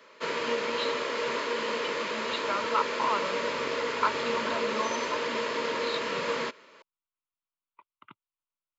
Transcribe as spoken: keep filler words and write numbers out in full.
existe esse tipo de mestrado lá fora. Aqui no Brasil eu não sabia que existia.